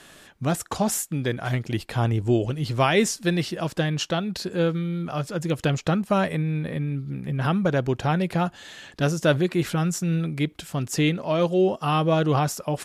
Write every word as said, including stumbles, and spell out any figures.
Was kosten denn eigentlich Karnivoren? Ich weiß, wenn ich auf deinen Stand, ähm, als, als ich auf deinem Stand war in, in, in Hamm bei der Botanica, dass es da wirklich Pflanzen gibt von zehn Euro, aber du hast auch